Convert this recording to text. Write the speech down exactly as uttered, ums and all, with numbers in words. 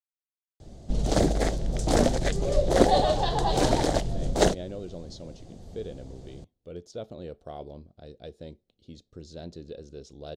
I mean, I know there's only so much you can fit in a movie, but it's definitely a problem. I, I think he's presented as this legend.